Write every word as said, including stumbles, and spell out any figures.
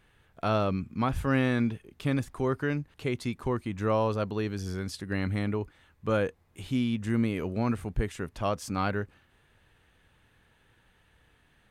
Um, my friend Kenneth Corcoran, K T Corky Draws, I believe is his Instagram handle, but he drew me a wonderful picture of Todd Snyder.